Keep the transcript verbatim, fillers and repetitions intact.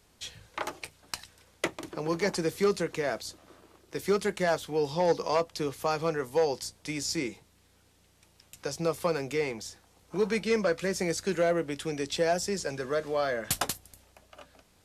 And we'll get to the filter caps. The filter caps will hold up to five hundred volts D C. That's no fun and games. We'll begin by placing a screwdriver between the chassis and the red wire.